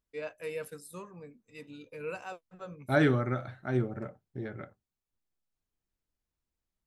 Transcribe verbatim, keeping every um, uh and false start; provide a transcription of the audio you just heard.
هي هي في الزور من ال- الرقبة من ايوه فوق. الرقه، ايوه الرقه، هي الرقه.